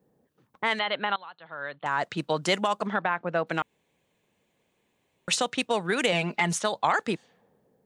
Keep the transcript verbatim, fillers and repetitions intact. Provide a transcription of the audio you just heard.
and that it meant a lot to her that people did welcome her back with open arms. We're still people rooting and still are people